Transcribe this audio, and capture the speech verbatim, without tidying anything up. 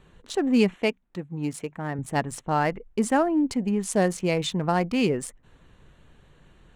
Much of the effect of music, I am satisfied, is owing to the association of ideas.